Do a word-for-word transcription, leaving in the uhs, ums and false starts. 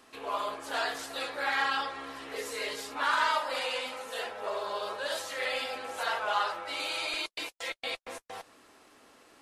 Won't touch the ground. Stitch my wings and pull the strings. I bought these strings.